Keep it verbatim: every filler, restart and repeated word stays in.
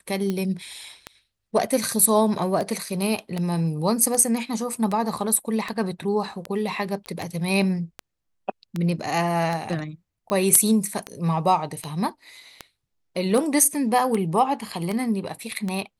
نتكلم وقت الخصام او وقت الخناق، لما وانس بس ان احنا شوفنا بعض خلاص كل حاجة بتروح وكل حاجة بتبقى تمام. بنبقى تمام. كويسين ف... مع بعض، فاهمة؟ اللونج ديستنس بقى والبعد خلانا ان يبقى في خناق